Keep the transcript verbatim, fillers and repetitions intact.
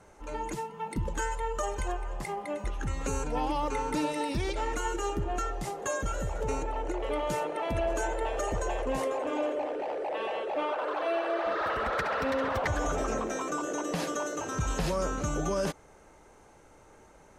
One, one.